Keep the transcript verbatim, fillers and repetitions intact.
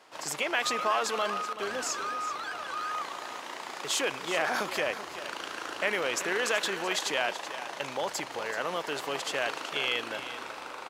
Does the game actually pause when I'm doing this? It shouldn't, yeah, okay. Anyways, there is actually voice chat and multiplayer. I don't know if there's voice chat in